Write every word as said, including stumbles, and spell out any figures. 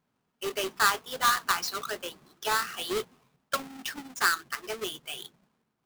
你哋快啲啦，大嫂佢哋而家喺東涌站等緊你哋。